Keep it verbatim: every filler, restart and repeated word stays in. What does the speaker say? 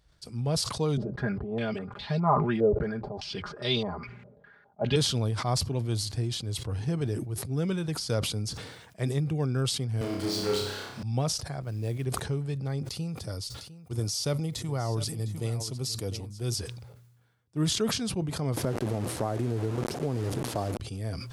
must close at ten p.m. and cannot reopen until six a.m. Additionally, hospital visitation is prohibited with limited exceptions, and indoor nursing home visitors must have a negative COVID nineteen test within seventy-two hours in advance of a scheduled visit. The restrictions will become effective on Friday, November twentieth at five p.m.